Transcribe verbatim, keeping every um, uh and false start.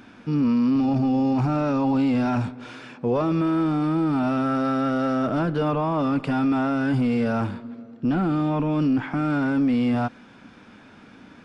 أمه هاوية وما أدراك ما هي نار حامية